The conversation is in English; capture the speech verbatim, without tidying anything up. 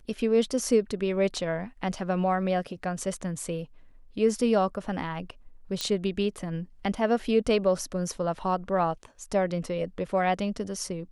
If you wish the soup to be richer and have a more milky consistency, use the yolk of an egg, which should be beaten, and have a few tablespoonsful of hot broth stirred into it before adding to the soup.